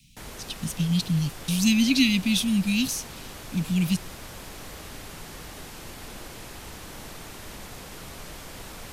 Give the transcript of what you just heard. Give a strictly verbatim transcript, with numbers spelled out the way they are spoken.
Si tu passes par là, je t'embrasse. Je vous avais dit que j'avais pécho en Corse pour le festival.